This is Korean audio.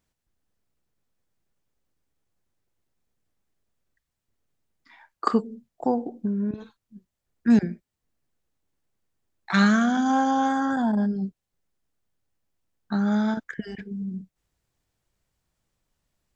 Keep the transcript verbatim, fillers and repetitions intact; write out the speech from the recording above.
극고, 음, 음. 아, 아, 그,